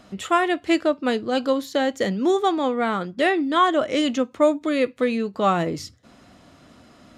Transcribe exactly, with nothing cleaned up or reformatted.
try to pick up my Lego sets and move them around. They're not age appropriate for you guys.